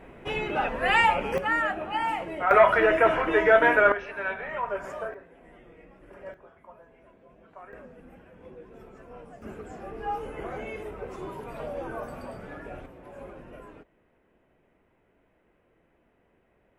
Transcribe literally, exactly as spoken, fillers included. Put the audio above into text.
Alors qu'il n'y a qu'à foutre les gamins dans la machine à laver, on a vu ça.